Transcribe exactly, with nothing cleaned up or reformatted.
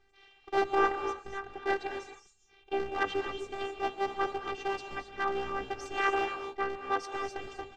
In Washington State, the head of the National County of Seattle,